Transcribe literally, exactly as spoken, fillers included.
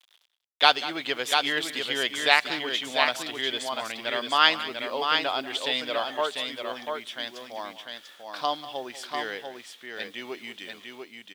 God, that you would give us ears to hear exactly what you want us to hear this morning, that our minds would be open to understanding, that our hearts would be transformed. Come, Holy Spirit, and do what you do.